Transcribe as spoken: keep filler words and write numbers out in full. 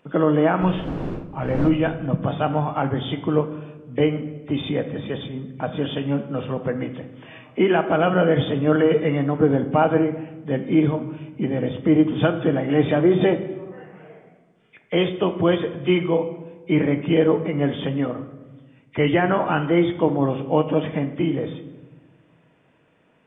Que lo leamos, aleluya, nos pasamos al versículo veintisiete, si así, así el Señor nos lo permite. Y la palabra del Señor lee en el nombre del Padre, del Hijo y del Espíritu Santo. Y la iglesia dice: esto pues digo y requiero en el Señor, que ya no andéis como los otros gentiles,